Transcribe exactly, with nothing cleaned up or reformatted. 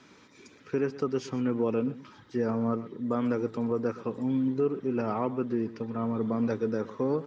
ফেরেশতাদের সামনে বলেন যে আমার বান্দাকে তোমরা দেখো, উনজুর ইলা আবদি, তোমরা আমার বান্দাকে দেখো,